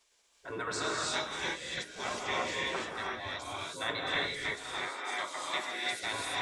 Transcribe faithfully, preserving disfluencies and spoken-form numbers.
And the results ninety-three